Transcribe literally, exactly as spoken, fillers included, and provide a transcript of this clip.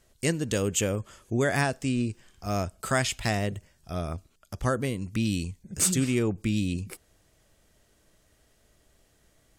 in the dojo. We're at the uh, Crash Pad uh, apartment B, Studio B.